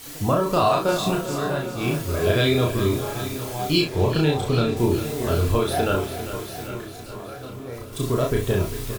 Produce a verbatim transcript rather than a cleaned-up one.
మరొక ఆకర్షణ చూడడానికి వెళ్ళగలిగినప్పుడు ఈ కోటను ఎంచుకున్నందుకు అనుభవిస్తున్నాను కూడా పెట్టాను.